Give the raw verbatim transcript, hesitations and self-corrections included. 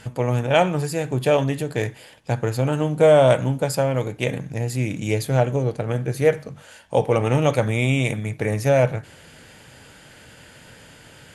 Por lo general, no sé si has escuchado un dicho que las personas nunca, nunca saben lo que quieren. Es decir, y eso es algo totalmente cierto. O por lo menos en lo que a mí, en mi experiencia